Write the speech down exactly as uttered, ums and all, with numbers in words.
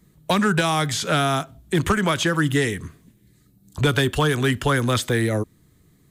underdogs uh, in pretty much every game that they play in league play unless they are